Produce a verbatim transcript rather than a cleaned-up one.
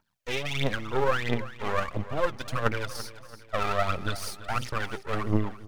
Amy and Laurie were aboard the TARDIS, or uh, this android who